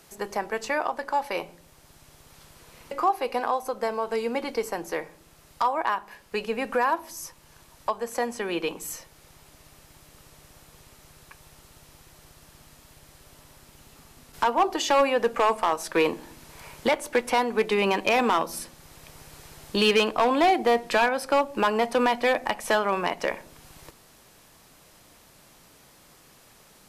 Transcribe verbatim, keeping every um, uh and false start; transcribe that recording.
the temperature of the coffee. The coffee can also demo the humidity sensor. Our app will give you graphs of the sensor readings. I want to show you the profile screen. Let's pretend we're doing an air mouse, leaving only the gyroscope, magnetometer, accelerometer.